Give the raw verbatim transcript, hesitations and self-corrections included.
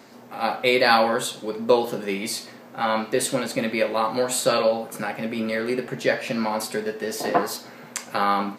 uh, eight hours with both of these. Um, this one is going to be a lot more subtle. It's not going to be nearly the projection monster that this is. Um,